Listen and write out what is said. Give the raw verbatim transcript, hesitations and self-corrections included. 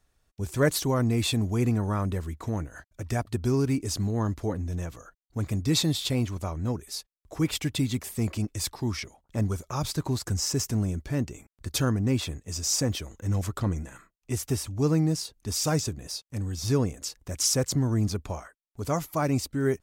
With threats to our nation waiting around every corner, adaptability is more important than ever. When conditions change without notice, quick strategic thinking is crucial. And with obstacles consistently impending, determination is essential in overcoming them. It's this willingness, decisiveness, and resilience that sets Marines apart. With our fighting spirit,